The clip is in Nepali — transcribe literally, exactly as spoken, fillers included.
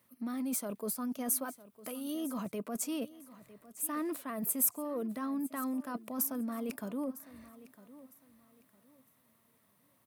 मानिसहरूको सङ्ख्या स्वात्तै घटेपछि सान फ्रान्सिस्को डाउनटाउनका पसल मालिकहरू